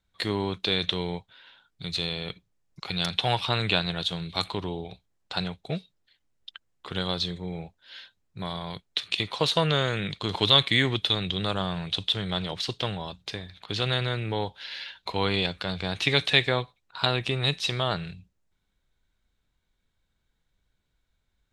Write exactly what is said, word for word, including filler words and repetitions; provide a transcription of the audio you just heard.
학교 때도 이제 그냥 통학하는 게 아니라 좀 밖으로 다녔고, 그래가지고, 막, 특히 커서는 그 고등학교 이후부터는 누나랑 접점이 많이 없었던 것 같아. 그전에는 뭐 거의 약간 그냥 티격태격 하긴 했지만,